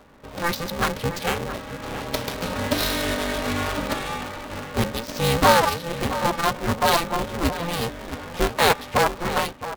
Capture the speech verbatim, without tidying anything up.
verses one through ten. See what you can open up your Bible with me to Acts chapter nineteen.